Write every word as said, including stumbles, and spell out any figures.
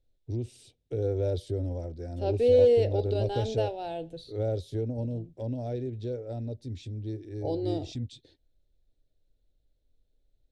Rus e, versiyonu vardı. Yani Rus Tabii o hatunları dönem de Natasha vardır. versiyonu, onu Hı. onu ayrıca anlatayım. Şimdi e, bir Onu işim